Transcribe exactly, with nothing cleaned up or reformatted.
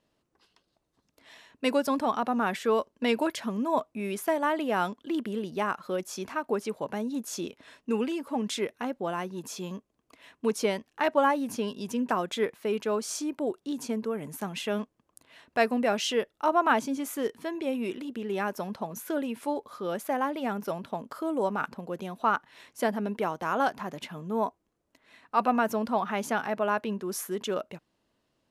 美国总统奥巴马说，美国承诺与塞拉利昂、利比里亚和其他国际伙伴一起努力控制埃博拉疫情。目前，埃博拉疫情已经导致非洲西部一千多人丧生。白宫表示，奥巴马星期四分别与利比里亚总统瑟利夫和塞拉利昂总统科罗马通过电话，向他们表达了他的承诺。奥巴马总统还向埃博拉病毒死者表